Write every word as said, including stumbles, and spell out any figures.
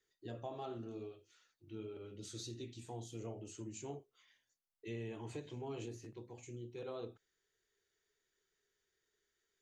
Il y a pas mal de, de, de sociétés qui font ce genre de solution. Et en fait, moi, j'ai cette opportunité-là